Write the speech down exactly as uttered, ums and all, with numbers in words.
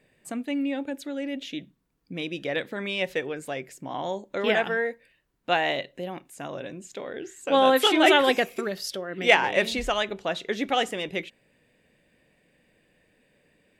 something Neopets related, she'd maybe get it for me if it was like small or whatever. Yeah. But they don't sell it in stores. So well, if she was at like a thrift store, maybe. Yeah, if she saw like a plushie, or she'd probably send me a picture.